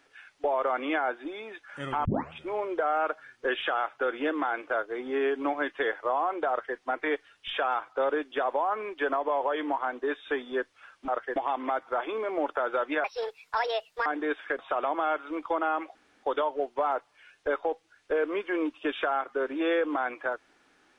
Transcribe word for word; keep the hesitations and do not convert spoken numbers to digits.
بارانی عزیز همکنون در شهرداری منطقه نه تهران در خدمت شهردار جوان جناب آقای مهندس سید محمد رحیم مرتضوی هست. آقای مهندس سلام عرض میکنم، خدا قوت. خب میدونید که شهرداری منطقه